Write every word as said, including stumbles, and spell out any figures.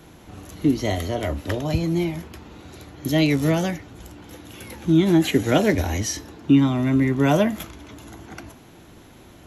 Who's that? Is that our boy in there? Is that your brother? Yeah, that's your brother, guys. You all remember your brother?